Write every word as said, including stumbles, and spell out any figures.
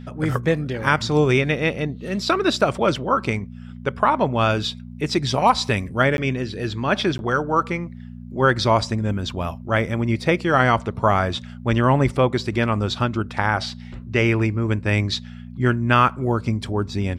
we've been doing. Absolutely. And, and, and some of the stuff was working. The problem was it's exhausting, right? I mean, as, as much as we're working, we're exhausting them as well, right? And when you take your eye off the prize, when you're only focused again on those hundred tasks daily, moving things, you're not working towards the end